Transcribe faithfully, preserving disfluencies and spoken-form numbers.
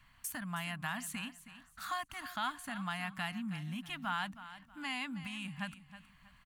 سرمایہ دار سے خاطر خواہ سرمایہ کاری ملنے کے بعد میں بے حد